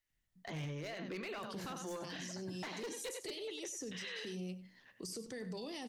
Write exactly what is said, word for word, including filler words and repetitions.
É, é bem melhor, então, por favor. Nos Estados Unidos tem isso de que o Super Bowl é a